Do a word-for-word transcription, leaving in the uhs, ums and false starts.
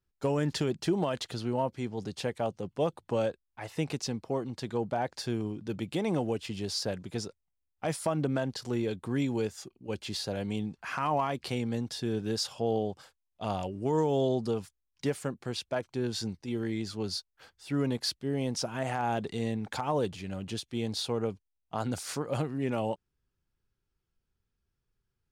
go into it too much because we want people to check out the book, but I think it's important to go back to the beginning of what you just said, because I fundamentally agree with what you said. I mean, how I came into this whole uh, world of different perspectives and theories was through an experience I had in college, you know, just being sort of on the, fr- you know,